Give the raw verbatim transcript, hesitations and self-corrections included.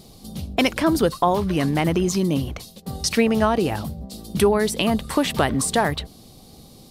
And it comes with all the amenities you need: streaming audio, doors and push-button start,